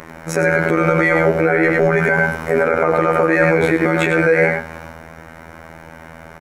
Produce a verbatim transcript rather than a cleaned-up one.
Se efectuó una vía, una vía pública en el reparto de la Florida, municipio de Chinandega.